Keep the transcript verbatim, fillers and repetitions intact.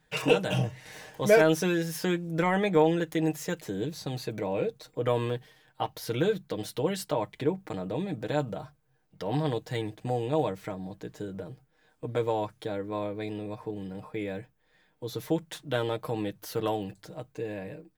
Och Men... sen så, så drar de igång lite initiativ som ser bra ut. Och de, absolut, de står i startgroparna. De är beredda. De har nog tänkt många år framåt i tiden. Och bevakar var, var innovationen sker. Och så fort den har kommit så långt att det